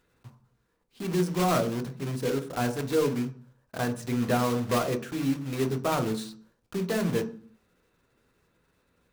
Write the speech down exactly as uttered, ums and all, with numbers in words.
He disguised himself as a jogi and sitting down by a tree near the palace, pretended